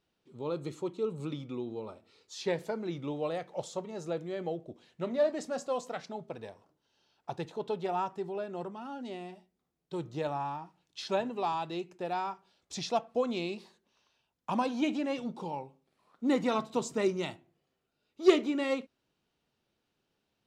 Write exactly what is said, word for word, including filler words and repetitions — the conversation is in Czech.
vole, vyfotil v Lidlu, vole, s šéfem Lidlu, vole, jak osobně zlevňuje mouku. No měli bychom z toho strašnou prdel. A teďko to dělá, ty vole, normálně. To dělá člen vlády, která přišla po nich a má jediný úkol. Nedělat to stejně. Jedinej